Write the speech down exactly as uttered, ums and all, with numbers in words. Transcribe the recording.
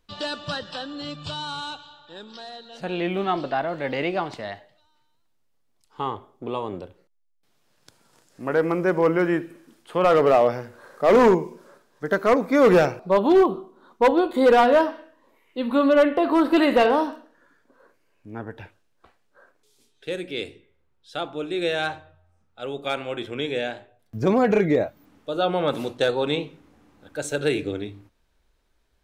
Sir लीलू नाम बता रहे हो, डडेरी गांव से है। हाँ बुलाओ अंदर। बड़े मंदे बोलियो जी, छोरा घबराओ है। कालू बेटा, कालू क्या हो गया? बाबू बाबू फिर आ गया, इनको मेरा अंटे खोज के ले जाएगा ना बेटा। फिर के सब बोली गया और वो कान मोड़ी सुनी गया, जमा डर गया। पजामा मत मुत्या को नहीं, कसर रही को नहीं।